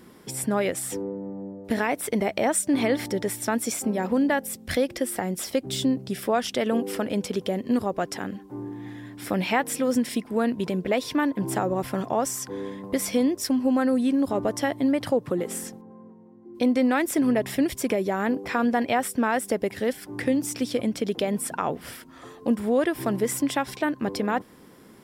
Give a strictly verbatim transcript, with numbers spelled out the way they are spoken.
nichts Neues. Bereits in der ersten Hälfte des zwanzigsten Jahrhunderts prägte Science Fiction die Vorstellung von intelligenten Robotern. Von herzlosen Figuren wie dem Blechmann im Zauberer von Oz bis hin zum humanoiden Roboter in Metropolis. In den neunzehnhundertfünfziger Jahren kam dann erstmals der Begriff künstliche Intelligenz auf und wurde von Wissenschaftlern, Mathematikern